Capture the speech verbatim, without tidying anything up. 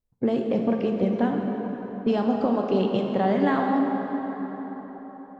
play es porque intentan, digamos, como que entrar en la onda